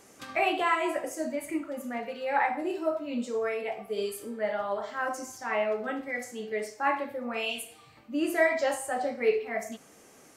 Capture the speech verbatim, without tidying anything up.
Alright guys, so this concludes my video. I really hope you enjoyed this little how to style one pair of sneakers five different ways. These are just such a great pair of sneakers.